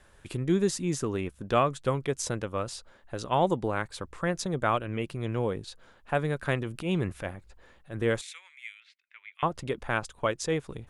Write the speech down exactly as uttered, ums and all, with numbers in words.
We can do this easily if the dogs don't get scent of us, as all the blacks are prancing about and making a noise, having a kind of game in fact, and they are so amused that we ought to get past quite safely.